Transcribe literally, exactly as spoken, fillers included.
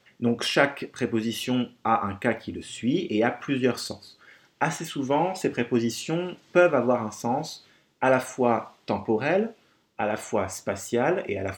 Donc chaque préposition a un cas qui le suit et a plusieurs sens. Assez souvent, ces prépositions peuvent avoir un sens à la fois temporel, à la fois spatial et à la